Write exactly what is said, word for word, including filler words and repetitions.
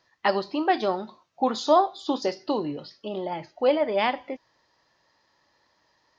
Agustín Bayón cursó sus estudios en la Escuela de Artes